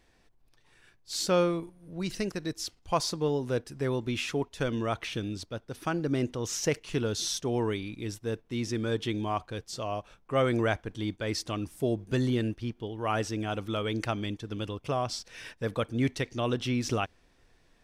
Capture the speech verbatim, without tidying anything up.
So we think that it's possible that there will be short-term ructions, but the fundamental secular story is that these emerging markets are growing rapidly based on four billion people rising out of low income into the middle class. They've got new technologies like